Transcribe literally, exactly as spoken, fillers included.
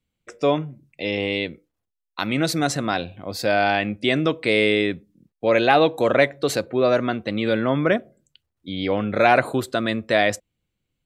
Eh, a mí no se me hace mal. O sea, entiendo que por el lado correcto se pudo haber mantenido el nombre y honrar justamente a este